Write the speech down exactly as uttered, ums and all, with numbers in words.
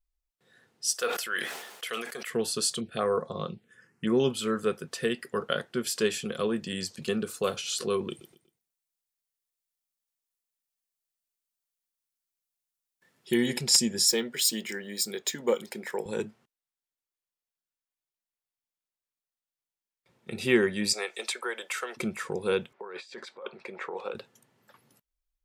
Step three. Turn the control system power on. You will observe that the take or active station L E Ds begin to flash slowly. Here you can see the same procedure using a two-button control head, and here using an integrated trim control head or a six-button control head.